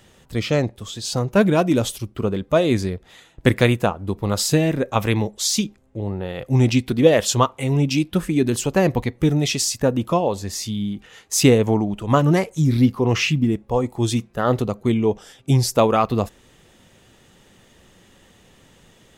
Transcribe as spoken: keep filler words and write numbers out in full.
trecentosessanta gradi la struttura del paese. Per carità, dopo Nasser avremo sì un, un Egitto diverso, ma è un Egitto figlio del suo tempo che per necessità di cose si, si è evoluto, ma non è irriconoscibile poi così tanto da quello instaurato da